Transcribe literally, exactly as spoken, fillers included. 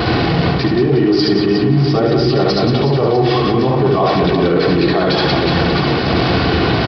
Tiberius hingegen sei des Jahres kommt darauf nur noch bewaffnet in der Öffentlichkeit.